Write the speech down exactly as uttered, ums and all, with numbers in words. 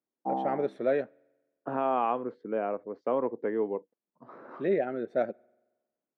متعرفش عمرو السولية؟ ها عمرو السولية عارفه، بس عمري ما كنت اجيبه برضه. ليه يا عم ده سهل.